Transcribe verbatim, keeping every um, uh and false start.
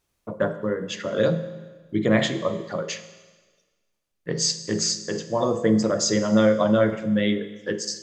like that we're in Australia, we can actually overcoach. It's it's it's one of the things that I see, and I know I know for me it's